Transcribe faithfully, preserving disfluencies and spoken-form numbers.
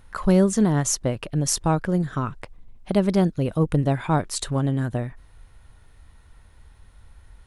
Quails and Aspic and the sparkling hawk had evidently opened their hearts to one another.